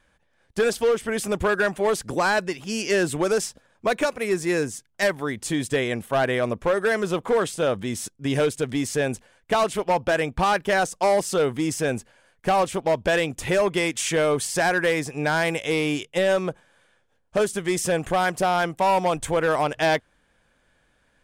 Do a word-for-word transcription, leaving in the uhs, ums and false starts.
Dennis Fuller's producing the program for us. Glad that he is with us. My company, as he is every Tuesday and Friday on the program, is, of course, uh, v- the host of V S I N's College Football Betting Podcast, also V S I N's College Football Betting Tailgate Show, Saturdays, nine a.m., host of V S I N Primetime. Follow him on Twitter, on X.